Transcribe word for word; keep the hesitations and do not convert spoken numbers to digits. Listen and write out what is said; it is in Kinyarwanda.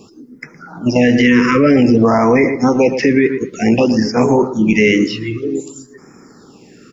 nzagira abanzi bawe nk'agatebe ukandagizaho ibirenge